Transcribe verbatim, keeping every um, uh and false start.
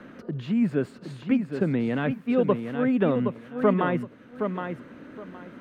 Jesus speak to me, and I feel the freedom from my from my from my